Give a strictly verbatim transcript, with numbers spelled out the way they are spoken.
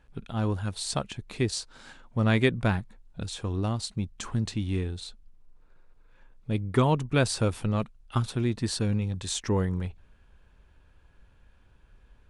but I will have such a kiss when I get back as shall last me twenty years. May God bless her for not utterly disowning and destroying me.